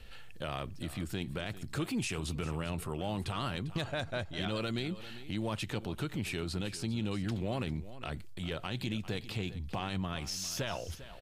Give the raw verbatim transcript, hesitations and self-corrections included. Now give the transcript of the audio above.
Uh, if you think back, the cooking shows have been around for a long time. yeah. You know what I mean? You watch a couple of cooking shows, the next thing you know, you're wanting, I, yeah, I could eat that cake by myself.